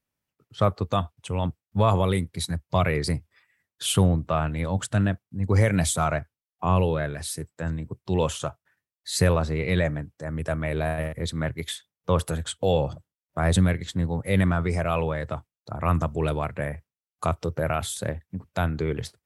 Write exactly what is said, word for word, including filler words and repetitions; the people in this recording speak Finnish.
sä tota, sulla on vahva linkki sinne Pariisin suuntaan, niin onko tänne niin kuin Hernesaaren alueelle sitten niin kuin tulossa sellaisia elementtejä, mitä meillä ei esimerkiksi toistaiseksi ole, tai esimerkiksi niin kuin enemmän viheralueita tai rantabulevardeja, kattoterasseja, niin kuin tämän tyylistä?